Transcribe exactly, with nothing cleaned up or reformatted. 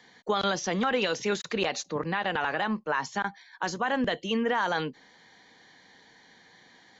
Quan la senyora i els seus criats tornaren a la gran plaça, es varen detindre a l'entrada.